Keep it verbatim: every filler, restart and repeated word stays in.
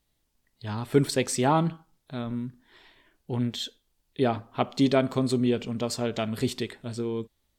ja, fünf, sechs Jahren ähm, und ja, habe die dann konsumiert und das halt dann richtig. Also